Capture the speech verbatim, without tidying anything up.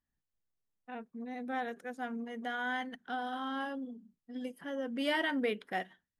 अपने भारत का संविधान आ, लिखा था बी आर अम्बेडकर।